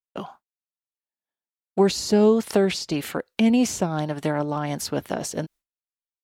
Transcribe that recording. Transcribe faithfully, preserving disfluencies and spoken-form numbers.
We're so thirsty for any sign of their alliance with us, and